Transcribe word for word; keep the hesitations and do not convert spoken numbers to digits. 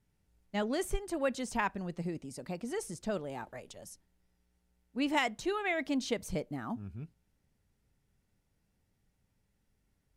Now listen to what just happened with the Houthis, okay? Because this is totally outrageous. We've had two American ships hit now. Mm-hmm.